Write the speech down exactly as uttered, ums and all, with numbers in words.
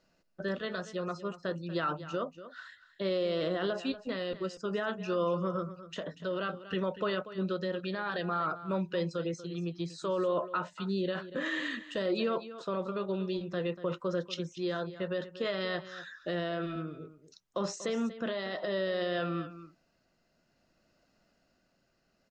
terrena sia una sorta di viaggio e alla fine questo viaggio, cioè, dovrà prima o poi appunto terminare, ma non penso che si limiti solo a finire. Cioè, io sono proprio convinta che qualcosa ci sia, anche perché ehm, ho sempre ehm,